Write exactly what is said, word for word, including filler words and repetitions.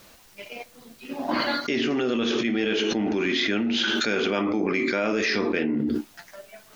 És una de les primeres composicions que es van publicar de Chopin.